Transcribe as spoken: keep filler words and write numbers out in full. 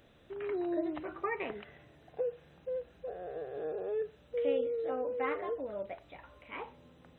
Because it's recording. Okay, so back up a little bit, Joe, okay?